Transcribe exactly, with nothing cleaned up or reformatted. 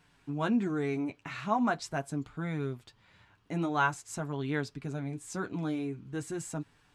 wondering how much that's improved in the last several years, because I mean, certainly this is some